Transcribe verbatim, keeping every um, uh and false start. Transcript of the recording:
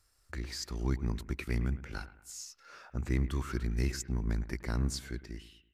kriegst ruhigen und bequemen Platz, an dem du für die nächsten Momente ganz für dich